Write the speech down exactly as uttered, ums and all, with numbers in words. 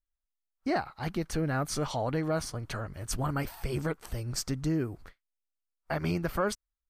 yeah, I get to announce a holiday wrestling tournament. It's one of my favorite things to do. I mean, the first